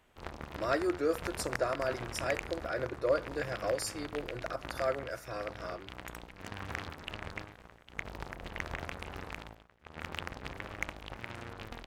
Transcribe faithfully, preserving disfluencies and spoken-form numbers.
Mayo dürfte zum damaligen Zeitpunkt eine bedeutende Heraushebung und Abtragung erfahren haben.